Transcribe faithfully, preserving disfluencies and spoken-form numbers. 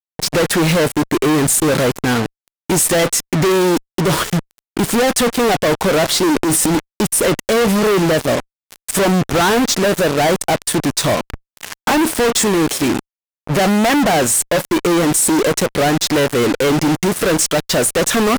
that we have with the A N C right now is that they, if we are talking about corruption, it's, it's at every level, from branch level right up to the top. Unfortunately, the members of the A N C at a branch level and in different structures that are not